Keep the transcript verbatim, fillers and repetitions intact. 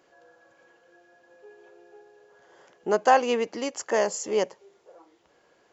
наталья ветлицкая свет